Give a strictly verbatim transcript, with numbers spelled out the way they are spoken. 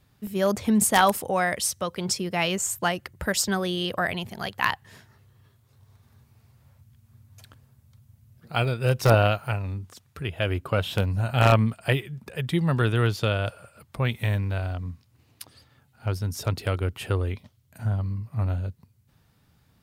revealed himself or spoken to you guys, like, personally or anything like that? I don't, that's a, I don't, it's a pretty heavy question. Um, I I do remember there was a point in, um, I was in Santiago, Chile, um, on a